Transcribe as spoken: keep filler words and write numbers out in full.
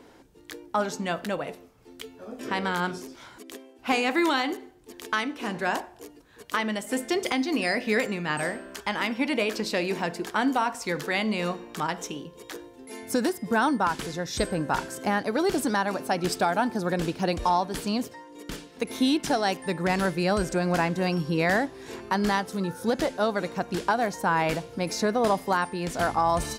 I'll just, no, no wave. Okay. Hi, Mom. Hey, everyone. I'm Kendra. I'm an assistant engineer here at NewMatter, and I'm here today to show you how to unbox your brand new Mod T. So this brown box is your shipping box, and it really doesn't matter what side you start on because we're gonna be cutting all the seams. The key to like the grand reveal is doing what I'm doing here, and that's when you flip it over to cut the other side, make sure the little flappies are all